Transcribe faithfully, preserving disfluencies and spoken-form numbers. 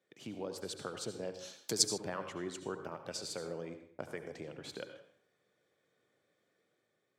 he was this person, that physical boundaries were not necessarily a thing that he understood.